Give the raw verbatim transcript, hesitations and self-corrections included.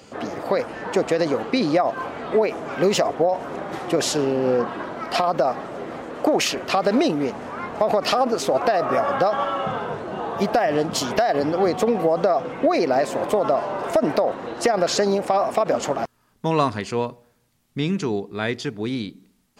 笔会，就觉得有必要为刘晓波，就是他的故事、他的命运，包括他的所代表的一代人、几代人为中国的未来所做的奋斗，这样的声音发发表出来。孟浪还说，民主来之不易，